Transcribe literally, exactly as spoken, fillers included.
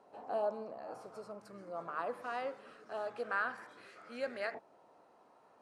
ähm, sozusagen zum Normalfall äh, gemacht. Hier merkt